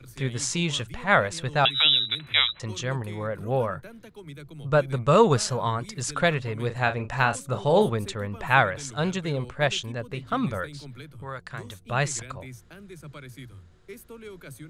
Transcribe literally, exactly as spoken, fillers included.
through the siege of Paris without and Germany were at war. But the bow whistle aunt is credited with having passed the whole winter in Paris under the impression that the Humberts were a kind of bicycle.